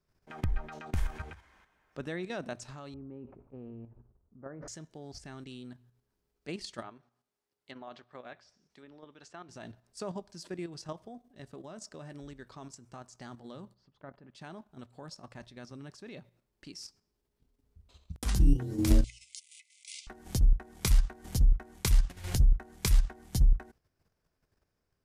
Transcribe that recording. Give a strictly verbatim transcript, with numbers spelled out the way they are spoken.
But there you go. That's how you make a very simple sounding bass drum in Logic Pro X, doing a little bit of sound design. So I hope this video was helpful. If it was, go ahead and leave your comments and thoughts down below. Subscribe to the channel, and of course, I'll catch you guys on the next video. Peace.